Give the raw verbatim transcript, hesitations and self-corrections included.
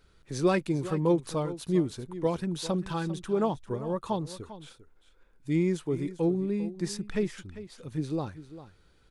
His liking for Mozart's music brought him sometimes to an opera or a concert. These were the only dissipations of his life.